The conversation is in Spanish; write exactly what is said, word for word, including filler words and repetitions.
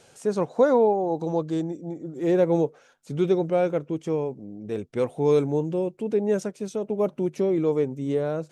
acceso al juego, como que ni- ni- era como, si tú te comprabas el cartucho del peor juego del mundo, tú tenías acceso a tu cartucho y lo vendías